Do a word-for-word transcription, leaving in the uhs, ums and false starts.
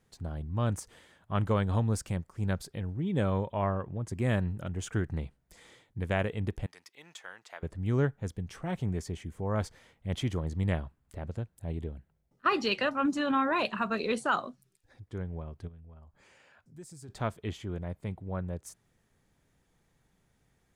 to nine months. Ongoing homeless camp cleanups in Reno are once again under scrutiny. Nevada Independent intern Tabitha Mueller has been tracking this issue for us, and she joins me now. Tabitha, how you doing? Hi, Jacob. I'm doing all right. How about yourself? Doing well, doing well. This is a tough issue, and I think one that's